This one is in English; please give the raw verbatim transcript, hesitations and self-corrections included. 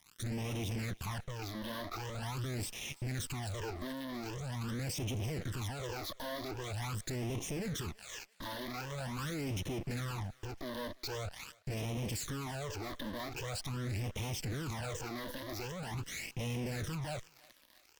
Tomatoes and peppers and all these ministers that are bringing on the message of hope, because really that's all that we'll have to look forward to. Uh, you know, in my age group now, people that, uh, you know, went to school, worked in broadcasting, and have passed away, I don't know if it was anyone, and I think that